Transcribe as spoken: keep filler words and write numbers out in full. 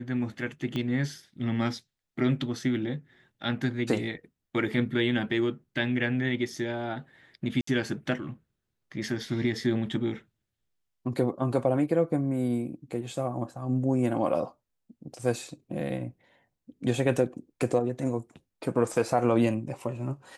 demostrarte quién es lo más pronto posible, antes de Sí, que, por ejemplo, haya un apego tan grande de que sea difícil aceptarlo. Quizás eso habría sido mucho peor. aunque, aunque para mí creo que, en mi, que yo estaba, estaba muy enamorado. Entonces, eh, yo sé que, te- que todavía tengo que procesarlo bien después, ¿no?